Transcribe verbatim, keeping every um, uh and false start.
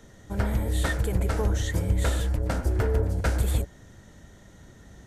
και εντυπώσεις.